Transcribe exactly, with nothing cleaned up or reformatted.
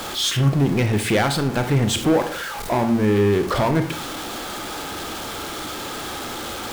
slutningen af halvfjerdserne, der blev han spurgt om øh, konge